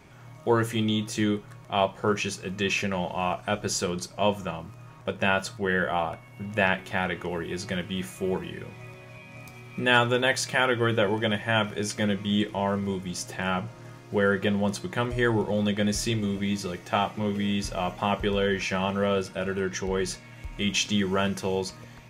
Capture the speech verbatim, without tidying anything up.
or if you need to uh, purchase additional uh, episodes of them. But that's where uh, that category is going to be for you. Now the next category that we're going to have is going to be our movies tab, where again, once we come here, we're only going to see movies like top movies, uh, popular genres, editor choice, H D rentals,